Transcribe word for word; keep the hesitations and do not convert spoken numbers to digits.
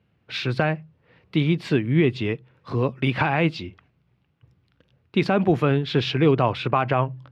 十灾、第一次逾越节和离开埃及。第三部分是十六到十八章，